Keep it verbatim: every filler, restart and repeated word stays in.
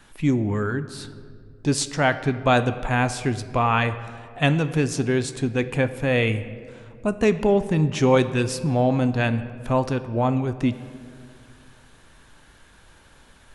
Few words, distracted by the passers-by and the visitors to the cafe, but they both enjoyed this moment and felt at one with each other.